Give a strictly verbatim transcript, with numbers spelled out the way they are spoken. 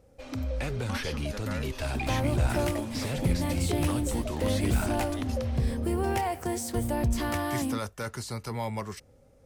Ebben segít a digitális világ. Szerkesztés Nagyfotó Szilárd. Tisztelettel köszöntöm a Maros